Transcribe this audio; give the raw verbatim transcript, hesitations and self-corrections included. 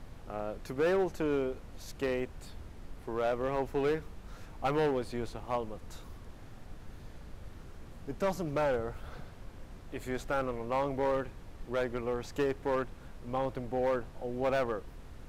Uh, to be able to skate forever, hopefully, I'm always use a helmet. It doesn't matter if you stand on a longboard, regular skateboard, mountain board, or whatever.